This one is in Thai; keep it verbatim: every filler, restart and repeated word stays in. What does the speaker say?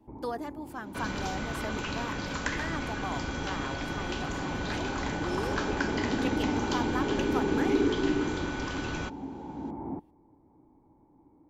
ตัวท่านผู้ฟังฟังแล้วเนี่ยสรุปว่าถ้าจะบอกกล่าวใครต่อใครไหมหรือจะเก็บเป็นความลับไปก่อนไหม